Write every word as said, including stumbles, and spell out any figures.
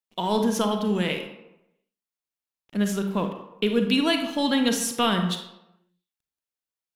all dissolved away. And this is a quote. It would be like holding a sponge